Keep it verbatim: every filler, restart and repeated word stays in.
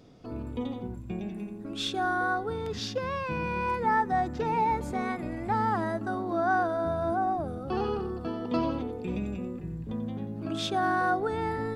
Sure we shared other jets and other world. Sure we